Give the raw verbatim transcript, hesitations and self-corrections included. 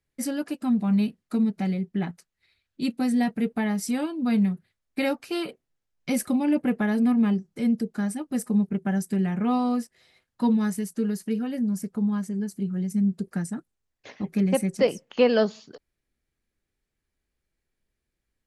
Eso es lo que compone como tal el plato. Y pues la preparación, bueno, creo que es como lo preparas normal en tu casa, pues como preparas tú el arroz, cómo haces tú los frijoles, no sé cómo haces los frijoles en tu casa o qué Que, les te- echas. que los